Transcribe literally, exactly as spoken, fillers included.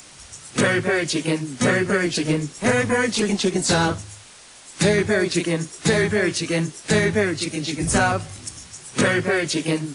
Peri peri chicken, peri peri chicken, peri peri chicken, chicken sub. Peri peri chicken, peri peri chicken, peri peri chicken, chicken sub. Peri peri chicken.